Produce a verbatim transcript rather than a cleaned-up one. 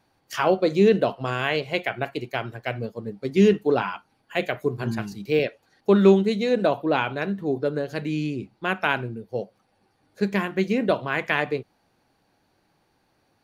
เขาไปยื่นดอกไม้ให้กับนักกิจกรรมทางการเมืองคนหนึ่งไปยื่นกุหลาบให้กับคุณพันศักดิ์ศรีเทพคุณลุงที่ยื่นดอกกุหลาบนั้นถูกดำเนินคดีมาตราหนึ่งหนึ่งหกคือการไปยื่นดอกไม้กลายเป็น